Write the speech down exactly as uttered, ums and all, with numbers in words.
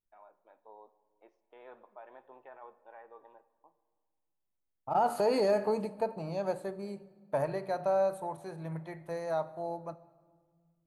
आवाज में, तो इसके बारे में तुम क्या राय राय दोगे मेरे को? हाँ सही है, कोई दिक्कत नहीं है वैसे भी। पहले क्या था, सोर्सेज लिमिटेड थे आपको,